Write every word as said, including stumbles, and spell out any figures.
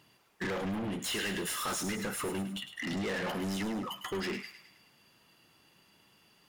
Leur nom est tiré de phrases métaphoriques liées à leur vision ou leur projet.